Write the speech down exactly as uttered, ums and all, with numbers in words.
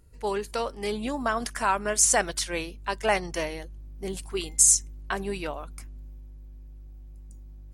Sepolto nel New Mount Carmel Cemetery a Glendale, nel Queens, a New York.